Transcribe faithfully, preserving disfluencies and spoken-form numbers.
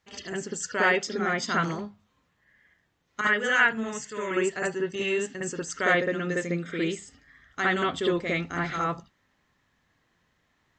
and subscribe to my channel. I will add more stories as the views and subscriber numbers increase. I'm not joking, I have.